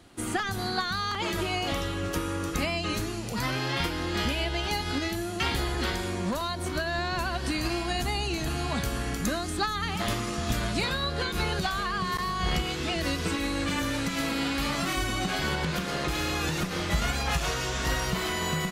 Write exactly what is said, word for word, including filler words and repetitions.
I like it. Hey, you, give me a clue. What's love doing to you? Looks like you could be liking it too.